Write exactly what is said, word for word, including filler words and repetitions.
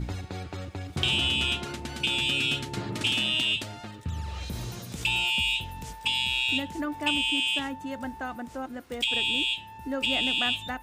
នៅក្នុងកម្មវិធីផ្សាយជាបន្តបន្ទាប់នៅពេលព្រឹកនេះលោកអ្នកនឹងបានស្ដាប់